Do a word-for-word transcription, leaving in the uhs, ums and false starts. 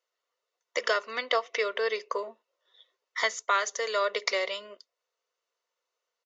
The government of Puerto Rico has passed a law declaring